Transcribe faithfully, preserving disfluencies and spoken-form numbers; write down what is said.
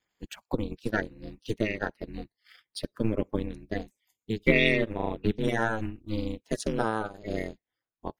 조금 인기가 있는, 기대가 되는 제품으로 보이는데, 이게 뭐 리비안이 테슬라의 뭐